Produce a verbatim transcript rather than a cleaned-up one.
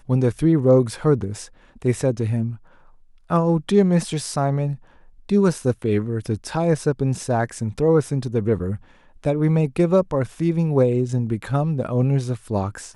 When the three rogues heard this, they said to him, "Oh, dear Mister Simon, do us the favor to tie us up in sacks and throw us into the river, that we may give up our thieving ways and become the owners of flocks."